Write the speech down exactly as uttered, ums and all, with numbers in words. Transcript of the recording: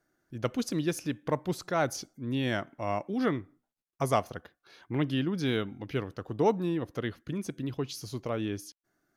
И, допустим, если пропускать не а, ужин, а завтрак. Многие люди, во-первых, так удобнее, во-вторых, в принципе, не хочется с утра есть.